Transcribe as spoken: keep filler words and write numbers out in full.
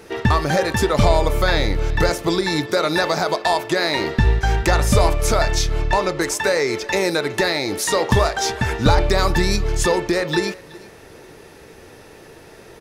I'm headed to the Hall of Fame. Best believe that I never have an off game. Got a soft touch on the big stage, end of the game, so clutch. Lockdown D, so deadly.